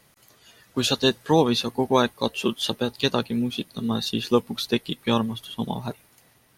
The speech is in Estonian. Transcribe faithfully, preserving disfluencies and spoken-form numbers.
Kui sa teed proovi, sa kogu aeg katsud, sa pead kedagi musitama, siis lõpuks tekibki armastus omavahel.